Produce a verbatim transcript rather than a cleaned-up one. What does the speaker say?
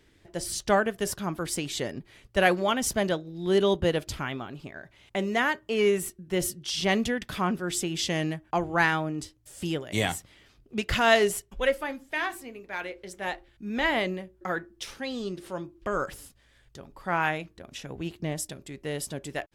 the start of this conversation that I want to spend a little bit of time on here. And that is this gendered conversation around feelings. Yeah. Because what I find fascinating about it is that men are trained from birth. Don't cry, don't show weakness, don't do this, don't do that.